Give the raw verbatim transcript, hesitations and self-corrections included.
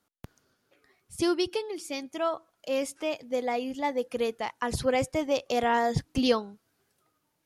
Se ubica en el centro-este de la isla de Creta, al sureste de Heraclión.